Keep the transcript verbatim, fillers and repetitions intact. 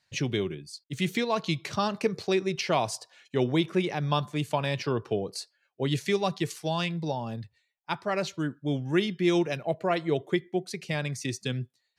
builders. If you feel like you can't completely trust your weekly and monthly financial reports, or you feel like you're flying blind, Apparatus will rebuild and operate your QuickBooks accounting system